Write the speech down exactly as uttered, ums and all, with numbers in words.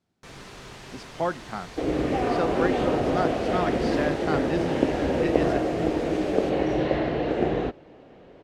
It's party time. Celebration. It's not, it's not like a sad time. This is, it is a